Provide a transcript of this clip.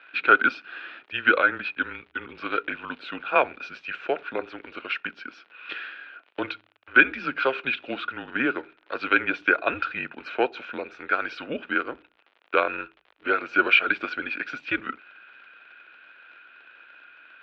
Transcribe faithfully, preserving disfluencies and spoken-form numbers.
Fähigkeit ist, die wir eigentlich im, in unserer Evolution haben. Es ist die Fortpflanzung unserer Spezies. Und wenn diese Kraft nicht groß genug wäre, also wenn jetzt der Antrieb, uns fortzupflanzen, gar nicht so hoch wäre, dann wäre es sehr wahrscheinlich, dass wir nicht existieren würden.